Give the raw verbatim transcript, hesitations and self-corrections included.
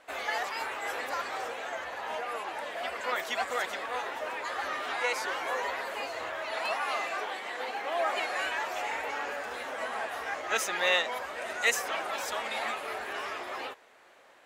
Keep recording, keep recording, keep recording. Keep that shit moving. Listen, man, it's so many people.